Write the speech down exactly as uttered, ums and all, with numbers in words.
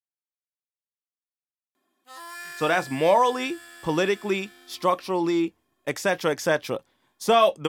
So that's morally, politically, structurally, et cetera, et cetera. So the